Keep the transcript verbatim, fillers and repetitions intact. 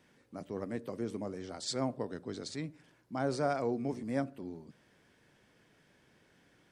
naturalmente, talvez de uma legislação, qualquer coisa assim, mas a, o movimento